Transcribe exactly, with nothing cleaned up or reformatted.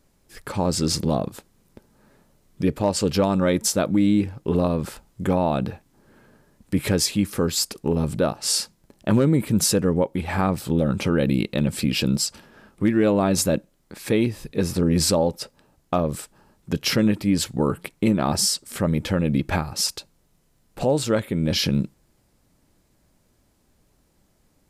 causes love. The Apostle John writes that we love God because he first loved us. And when we consider what we have learned already in Ephesians, we realize that faith is the result of the Trinity's work in us from eternity past. Paul's recognition